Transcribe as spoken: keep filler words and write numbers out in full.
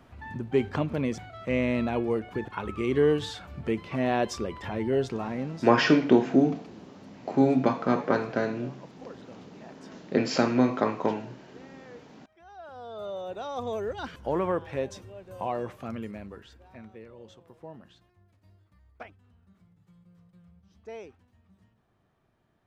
the big companies, and I work with alligators, big cats like tigers, lions. Mushroom tofu, kuih bakar pandan, and sambal kangkong. Good. All right. All of our pets are family members, and they're also performers. Bang. Stay.